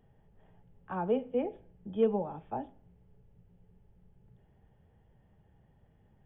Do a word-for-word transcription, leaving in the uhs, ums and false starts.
A veces llevo gafas.